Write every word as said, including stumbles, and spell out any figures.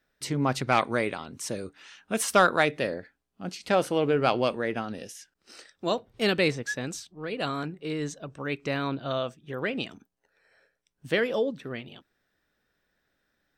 too much about radon. So let's start right there. Why don't you tell us a little bit about what radon is? Well, in a basic sense, radon is a breakdown of uranium. Very old uranium.